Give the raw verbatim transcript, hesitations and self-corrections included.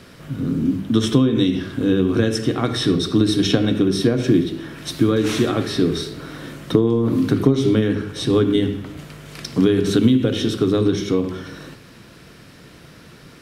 достойний грецький аксіос, коли священники висвячують, співаючи аксіос, то також ми сьогодні, ви самі перші сказали, що